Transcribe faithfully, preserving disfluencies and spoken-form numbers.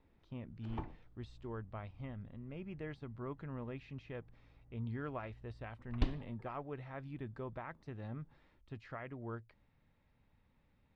can't be restored by him. And maybe there's a broken relationship in your life this afternoon, and God would have you to go back to them to try to work